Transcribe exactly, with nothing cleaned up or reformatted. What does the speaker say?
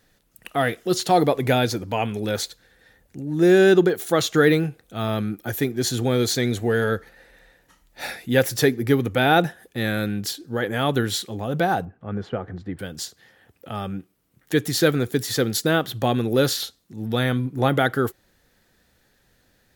All right, let's talk about the guys at the bottom of the list. A little bit frustrating. Um, I think this is one of those things where you have to take the good with the bad, and right now there's a lot of bad on this Falcons defense. Um, fifty-seven to fifty-seven snaps, bottom of the list. Lamb, linebacker